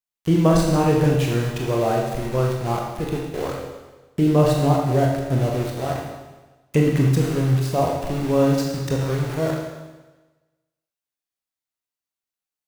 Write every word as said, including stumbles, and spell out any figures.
He must not adventure into a life he was not fitted for. He must not wreck another's life. In considering himself, he was considering her.